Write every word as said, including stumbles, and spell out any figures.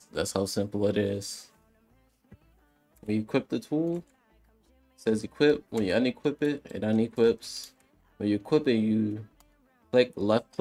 That's how simple it is. When you equip the tool, it says equip. When you unequip it, it unequips. When you equip it, you click left click